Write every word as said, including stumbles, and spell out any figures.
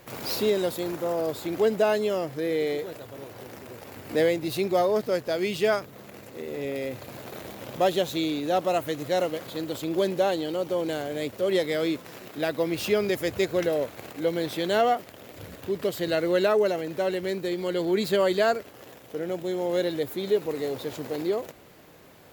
Sí, en los ciento cincuenta años de, de veinticinco de agosto de esta villa, eh, vaya si da para festejar ciento cincuenta años, ¿no? Toda una, una historia que hoy la comisión de festejo lo, lo mencionaba. Justo se largó el agua, lamentablemente vimos los gurises bailar, pero no pudimos ver el desfile porque se suspendió.